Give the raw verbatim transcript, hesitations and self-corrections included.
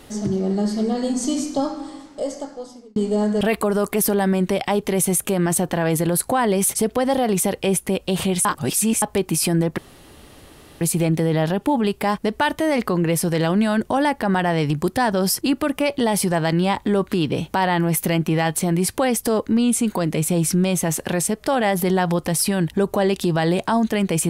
A nivel nacional, insisto, esta posibilidad de... Recordó que solamente hay tres esquemas a través de los cuales se puede realizar este ejercicio a petición del presidente de la República, de parte del Congreso de la Unión o la Cámara de Diputados, y porque la ciudadanía lo pide. Para nuestra entidad se han dispuesto mil cincuenta y seis mesas receptoras de la votación, lo cual equivale a un treinta y siete